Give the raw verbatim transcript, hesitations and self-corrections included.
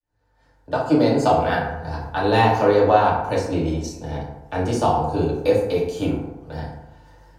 document สองอันนะครับอันแรกเขาเรียกว่า press release นะฮะอันที่สองคือ เอฟ เอ คิว นะฮะ